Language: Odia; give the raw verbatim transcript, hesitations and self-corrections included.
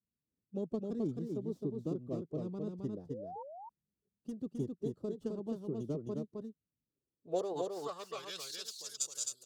ମୋ ପାଖରେ ଏହି ସବୁ ସୁନ୍ଦର କଳ୍ପନାମାନ ଥିଲା, କିନ୍ତୁ କେତେ ଖର୍ଚ୍ଚ ହେବ ଶୁଣିବା ପରେ ମୋର ଉତ୍ସାହ ନୈରାଶ୍ୟରେ ପରିଣତ ହେଲା।